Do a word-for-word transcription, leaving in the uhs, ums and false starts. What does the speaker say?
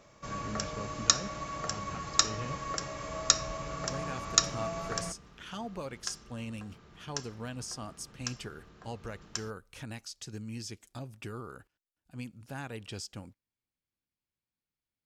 You're most welcome, Dave. I'm happy to be here. Right off the top, Chris, how about explaining how the Renaissance painter Albrecht Dürer connects to the music of Dürer? I mean, that I just don't